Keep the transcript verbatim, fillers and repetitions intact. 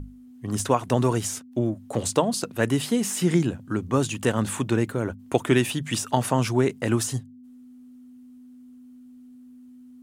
Une histoire d'Andoris, où Constance va défier Cyril, le boss du terrain de foot de l'école, pour que les filles puissent enfin jouer elles aussi.